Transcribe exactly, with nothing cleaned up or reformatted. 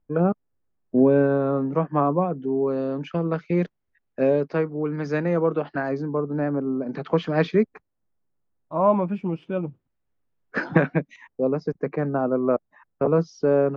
كلها ونروح مع بعض وإن شاء الله خير. آه طيب، والميزانية برضو احنا عايزين برضو نعمل، انت هتخش معايا شريك؟ اه، مفيش مشكلة. خلاص اتكلنا على الله. خلاص. آه